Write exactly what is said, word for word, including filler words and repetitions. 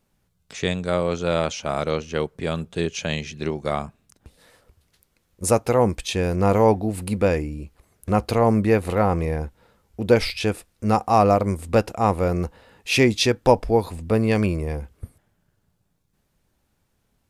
Księga Ozeasza, rozdział piąty, część druga. Zatrąbcie na rogu w Gibei, na trąbie w Ramie, uderzcie w, na alarm w Bet-Awen, siejcie popłoch w Benjaminie.